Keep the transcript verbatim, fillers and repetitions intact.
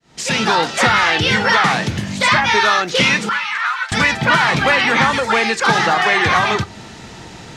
Single time you ride. Strap it on, kids, with pride. Wear your helmet when it's cold out. Wear your helmet.